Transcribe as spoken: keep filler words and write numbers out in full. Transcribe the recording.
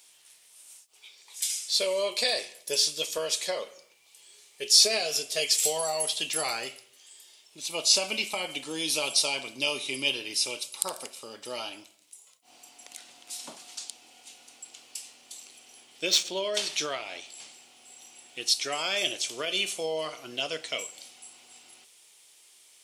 So okay, this is the first coat. It says it takes four hours to dry. It's about seventy-five degrees outside with no humidity, so it's perfect for drying. This floor is dry. It's dry and it's ready for another coat.